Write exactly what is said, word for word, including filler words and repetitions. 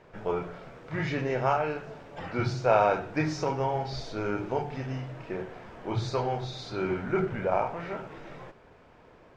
Plus général de sa descendance vampirique au sens le plus large,